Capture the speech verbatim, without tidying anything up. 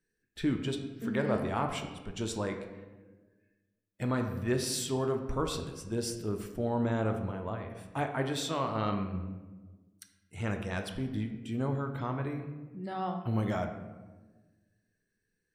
too. Just forget mm-hmm. about the options, but just like, am I this sort of person? Is this the format of my life? I, I just saw um, Hannah Gadsby. Do you, do you know her comedy? No. Oh my God.